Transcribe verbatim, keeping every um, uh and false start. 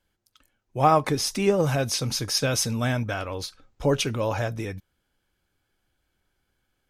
While Castile had some success in land battles, Portugal had the advantage.